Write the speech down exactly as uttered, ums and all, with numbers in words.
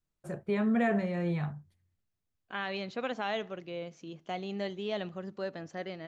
septiembre al mediodía. Ah, bien, yo para saber, porque si está lindo el día, a lo mejor se puede pensar en